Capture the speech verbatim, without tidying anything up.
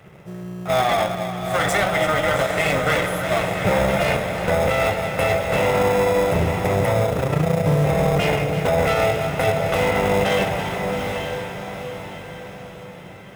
Uh, for example, you know, you have a main riff.